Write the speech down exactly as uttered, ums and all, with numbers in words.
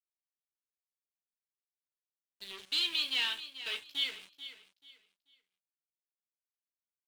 Люби меня таким.